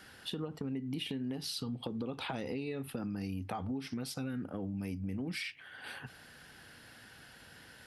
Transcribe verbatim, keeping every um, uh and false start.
في نفس الوقت ما نديش للناس مخدرات حقيقية فما يتعبوش مثلا او ما يدمنوش.